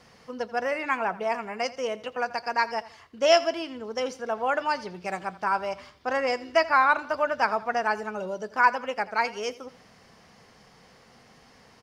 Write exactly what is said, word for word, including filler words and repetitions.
இந்த பிறரை நாங்கள் அப்படியாக நினைத்து ஏற்றுக்கொள்ளத்தக்கதாக தேவரின் உதவி செய்தல ஓடுமா ஜெபிக்கிறேன் கர்த்தாவே. பிறர் எந்த காரணத்தை கொண்டு தகப்பட ராஜா நாங்கள் ஒதுக்காதபடி கர்த்தராகிய இயேசு